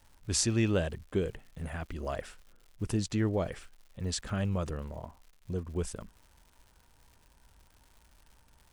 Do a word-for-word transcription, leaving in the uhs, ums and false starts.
Vasily led a good and happy life, with his dear wife, and his kind mother-in-law lived with them.